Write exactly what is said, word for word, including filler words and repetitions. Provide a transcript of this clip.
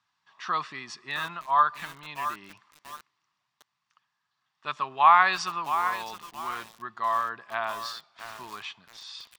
trophies in our community that the wise of the world would regard as foolishness.